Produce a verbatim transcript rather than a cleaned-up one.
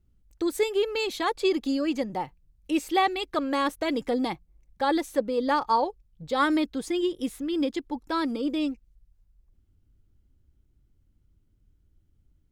तुसें गी म्हेशा चिर की होई जंदा ऐ? इसलै में कम्मै आस्तै निकलना ऐ! कल्ल सबेल्ला आओ जां में तुसें गी इस म्हीने च भुगतान नेईं देङ।